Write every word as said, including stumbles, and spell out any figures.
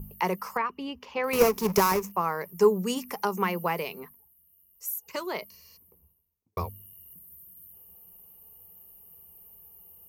at a crappy karaoke dive bar the week of my wedding. Spill it. Well,